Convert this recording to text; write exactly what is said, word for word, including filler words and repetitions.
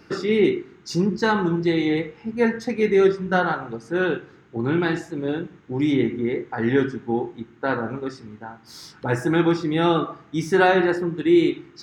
것이 진짜 문제의 해결책이 되어진다는 것을 오늘 말씀은 우리에게 알려주고 있다라는 것입니다. 말씀을 보시면 이스라엘 자손들이